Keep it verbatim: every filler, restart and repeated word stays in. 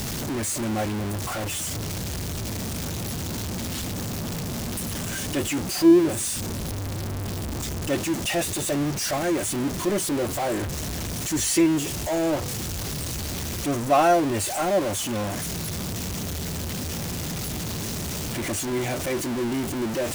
Если Marina Christ, that you prune us, that you test us and you try us and you put us in the fire to singe all the vileness out of us, Lord. Because we have faith and believe in the death